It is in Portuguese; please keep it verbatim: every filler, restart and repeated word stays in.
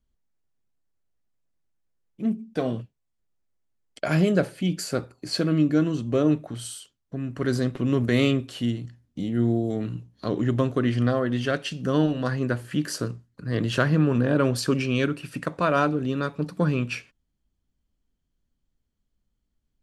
Então, a renda fixa, se eu não me engano, os bancos, como por exemplo o Nubank e o, a- e o Banco Original, eles já te dão uma renda fixa, né? Eles já remuneram o seu dinheiro que fica parado ali na conta corrente.